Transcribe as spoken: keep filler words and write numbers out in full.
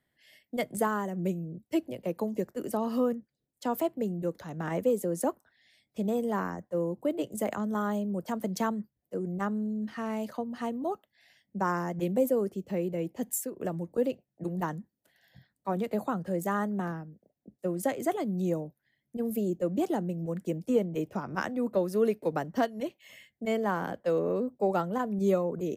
nhận ra là mình thích những cái công việc tự do hơn, cho phép mình được thoải mái về giờ giấc. Thế nên là tớ quyết định dạy online một trăm phần trăm từ năm hai không hai mốt. Và đến bây giờ thì thấy đấy thật sự là một quyết định đúng đắn. Có những cái khoảng thời gian mà tớ dạy rất là nhiều, nhưng vì tớ biết là mình muốn kiếm tiền để thỏa mãn nhu cầu du lịch của bản thân ấy, nên là tớ cố gắng làm nhiều để